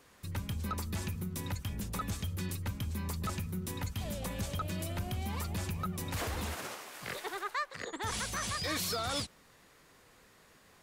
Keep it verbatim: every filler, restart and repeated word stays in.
इस साल